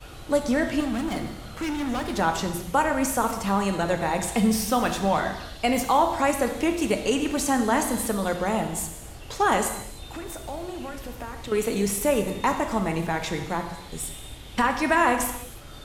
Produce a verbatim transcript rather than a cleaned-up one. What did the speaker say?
Like European linen, premium luggage options, buttery soft Italian leather bags, and so much more. And is all priced at fifty to eighty percent less than similar brands. Plus, Quince only works with factories that use safe and ethical manufacturing practices. Pack your bags